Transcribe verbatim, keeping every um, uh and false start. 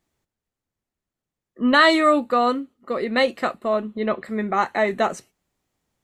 Now you're all gone, got your makeup on, you're not coming back. Oh, that's